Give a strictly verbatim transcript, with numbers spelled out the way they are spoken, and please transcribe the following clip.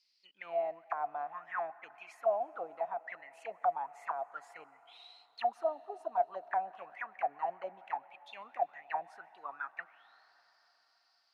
แมนตามมาห่างๆเป็นที่สองโดยได้รับคะแนนเสียงประมาณ สามเปอร์เซ็นต์ ทั้งสองผู้สมัครเลือกตั้งแข่งขันกันนั้นได้มีการพิจารณากันทางด้านส่วนตัวมาตั้ง